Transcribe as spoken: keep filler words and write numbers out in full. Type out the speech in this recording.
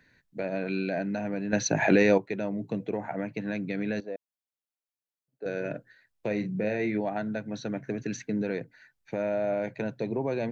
بل لأنها مدينة ساحلية وكده، وممكن تروح أماكن هناك جميلة زي آه، قايتباي، وعندك مثلا مكتبة الإسكندرية. فكانت تجربة جميلة.